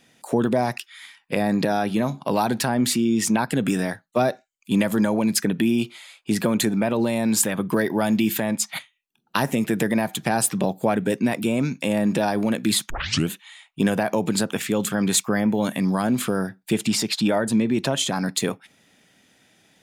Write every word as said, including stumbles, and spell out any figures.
quarterback. And, uh, you know, a lot of times he's not going to be there, but you never know when it's going to be. He's going to the Meadowlands. They have a great run defense. I think that they're going to have to pass the ball quite a bit in that game. And uh, I wouldn't be surprised if, you know, that opens up the field for him to scramble and run for fifty, sixty yards and maybe a touchdown or two.